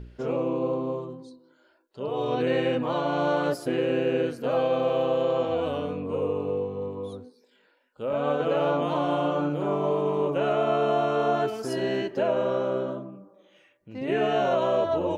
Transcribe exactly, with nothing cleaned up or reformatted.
to demás es dan voz, cada mano da cita, diabo